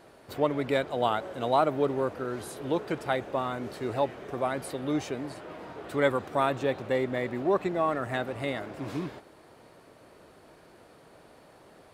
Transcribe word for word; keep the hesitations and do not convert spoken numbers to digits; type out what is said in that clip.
It's one we get a lot, and a lot of woodworkers look to Titebond to help provide solutions to whatever project they may be working on or have at hand. Mm-hmm.